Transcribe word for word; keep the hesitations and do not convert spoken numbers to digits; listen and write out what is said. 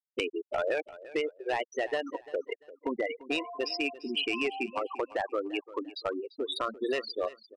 طاهر به رد زدن افتاده. او در این فیلم قصه کلیشه‌ای فیلم‌های خود درباره پلیس‌های لس آنجلس را